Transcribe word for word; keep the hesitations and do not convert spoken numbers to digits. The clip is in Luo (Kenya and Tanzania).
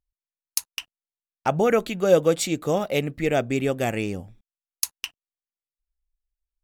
Aboro kigoyo gochiko en piero abiriyo gariyo.